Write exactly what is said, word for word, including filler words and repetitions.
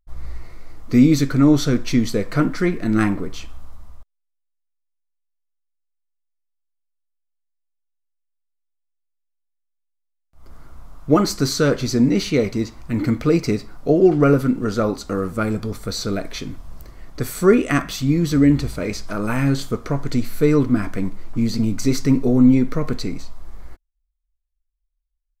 The user can also choose their country and language. Once the search is initiated and completed, all relevant results are available for selection. The free app's user interface allows for property field mapping using existing or new properties.